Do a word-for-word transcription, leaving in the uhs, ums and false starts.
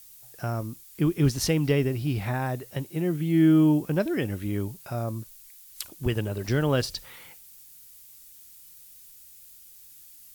um, it, it was the same day that he had an interview, another interview um, with another journalist.